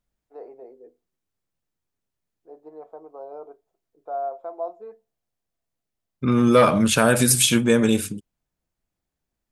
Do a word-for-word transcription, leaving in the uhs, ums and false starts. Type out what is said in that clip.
ده ايه ده ايه ده؟ ده الدنيا فاهم اتغيرت. انت فاهم قصدي؟ لا، مش عارف يوسف شريف بيعمل ايه في